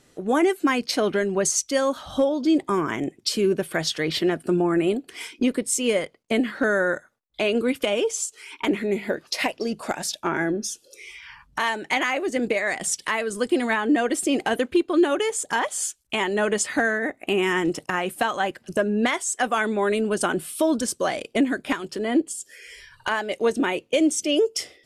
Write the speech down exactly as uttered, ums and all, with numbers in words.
one of my children was still holding on to the frustration of the morning. You could see it in her angry face and in her tightly crossed arms. Um, and I was embarrassed. I was looking around, noticing other people notice us and notice her. And I felt like the mess of our morning was on full display in her countenance. Um, it was my instinct